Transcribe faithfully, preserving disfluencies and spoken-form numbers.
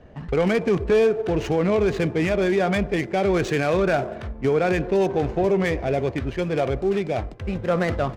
¿Promete usted, por su honor, desempeñar debidamente el cargo de senadora y obrar en todo conforme a la Constitución de la República? Sí, prometo.